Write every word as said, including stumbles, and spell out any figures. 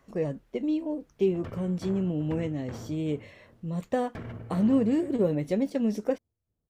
こうやってみようっていう感じにも思えないし、またあのルールはめちゃめちゃ難しい